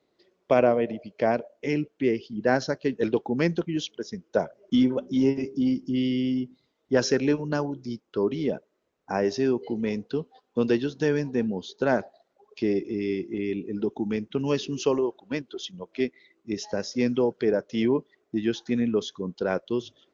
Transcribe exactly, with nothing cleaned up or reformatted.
para verificar el Piejiraza, que, el documento que ellos presentaron, y, y, y, y, y hacerle una auditoría a ese documento, donde ellos deben demostrar que eh, el, el documento no es un solo documento, sino que está siendo operativo. Ellos tienen los contratos